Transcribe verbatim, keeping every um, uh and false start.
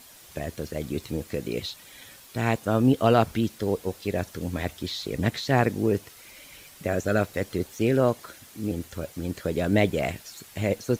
szerepelt az együttműködés. Tehát a mi alapító okiratunk már kissé megsárgult, de az alapvető célok, mint, mint hogy a megye